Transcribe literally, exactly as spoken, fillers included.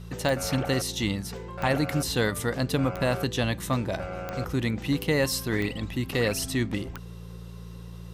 nucleotide synthase genes highly conserved for entomopathogenic fungi, including P K S three and P K S two B.